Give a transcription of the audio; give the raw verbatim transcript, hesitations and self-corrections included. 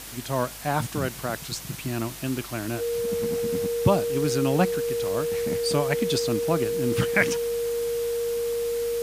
guitar after I'd practiced the piano and the clarinet. But it was an electric guitar, so I could just unplug it and practice.